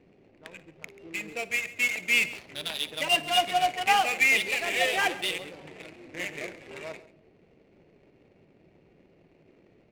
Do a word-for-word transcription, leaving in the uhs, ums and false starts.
तीन सौ बीस बीस चलो चलो चलो चलो तीन सौ बीस